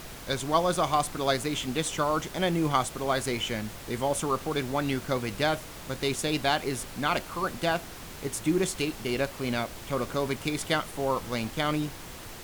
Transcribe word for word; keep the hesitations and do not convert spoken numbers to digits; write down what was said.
as well as a hospitalization discharge and a new hospitalization. They've also reported one new COVID death, but they say that is not a current death. It's due to state data cleanup. Total COVID case count for Blaine County,